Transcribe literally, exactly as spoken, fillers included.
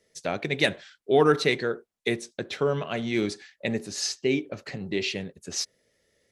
stuck. And again, order taker, it's a term I use, and it's a state of condition. It's a